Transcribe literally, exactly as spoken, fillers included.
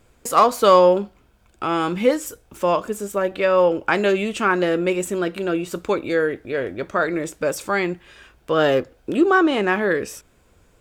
It's also um, his fault because it's like, yo, I know you trying to make it seem like, you know, you support your, your, your partner's best friend, but you my man, not hers.